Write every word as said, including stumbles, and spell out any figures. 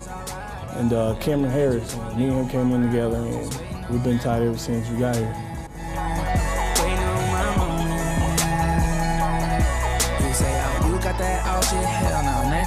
and uh, Cameron Harris. Me and him came in together, and we've been tight ever since we got here. You say, oh, you got that all shit, hell no, man.